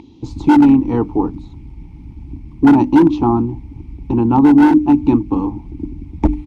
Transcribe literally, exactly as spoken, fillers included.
has two main airports, one at Incheon and another one at Gimpo.